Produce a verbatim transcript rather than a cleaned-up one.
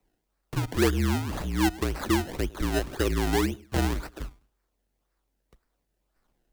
Toute la nuit, j'y ai pensé sans pouvoir fermer l'œil un instant.